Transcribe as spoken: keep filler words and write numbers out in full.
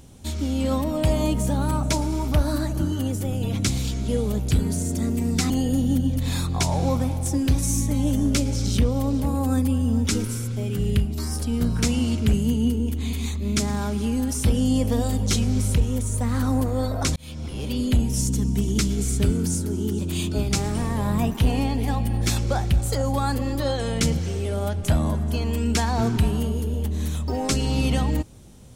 Your legs are over easy. You're just unlike. All that's missing is your morning kiss that used to greet me. Now you say the juice is sour. It used to be so sweet, and I can't help but to wonder if you're talking about me. We don't